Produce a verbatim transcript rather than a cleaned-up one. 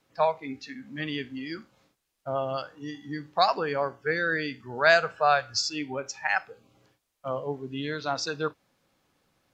talking to many of you, uh, you, you probably are very gratified to see what's happened uh, over the years. And I said there